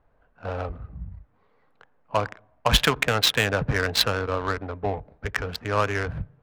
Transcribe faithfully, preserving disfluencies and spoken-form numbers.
Um, I, I still can't stand up here and say that I've written a book, because the idea of